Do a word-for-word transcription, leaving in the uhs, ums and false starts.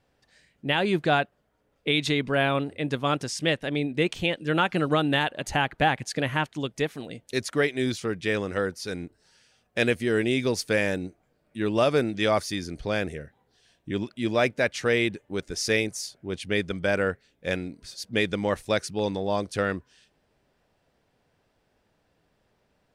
Now you've got A J Brown and Devonta Smith. I mean, they can't. They're not going to run that attack back. It's going to have to look differently. It's great news for Jalen Hurts, and and if you're an Eagles fan, you're loving the offseason plan here. You you like that trade with the Saints, which made them better and made them more flexible in the long term.